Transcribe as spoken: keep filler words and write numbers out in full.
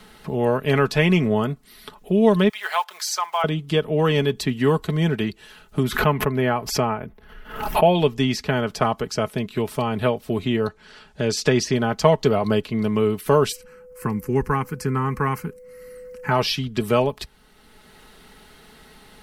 or entertaining one, or maybe you're helping somebody get oriented to your community who's come from the outside. All of these kind of topics I think you'll find helpful here as Stacy and I talked about making the move first from for-profit to nonprofit, how she developed